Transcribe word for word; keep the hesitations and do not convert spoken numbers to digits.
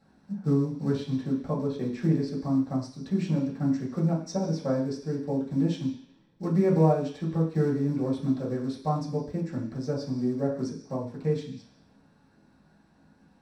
who, wishing to publish a treatise upon the constitution of the country, could not satisfy this threefold condition, would be obliged to procure the endorsement of a responsible patron possessing the requisite qualifications.